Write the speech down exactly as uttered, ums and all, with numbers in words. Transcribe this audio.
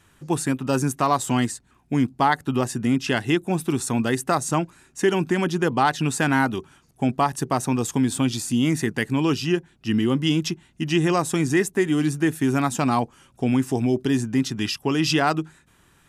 por cento das instalações. O impacto do acidente e a reconstrução da estação serão tema de debate no Senado, com participação das comissões de Ciência e Tecnologia, de Meio Ambiente e de Relações Exteriores e Defesa Nacional, como informou o presidente deste colegiado,